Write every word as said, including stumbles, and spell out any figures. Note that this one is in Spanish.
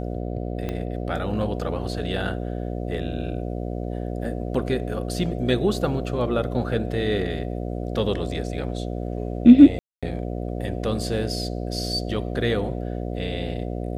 eh, para un nuevo trabajo sería el... Eh, porque sí, me gusta mucho hablar con gente todos los días, digamos. Uh-huh. Eh, entonces, yo creo... Eh,